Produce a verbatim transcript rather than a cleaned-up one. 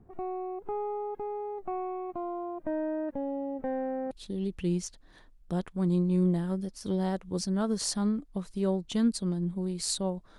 Clearly pleased, but when he knew now that the lad was another son of the old gentleman who he saw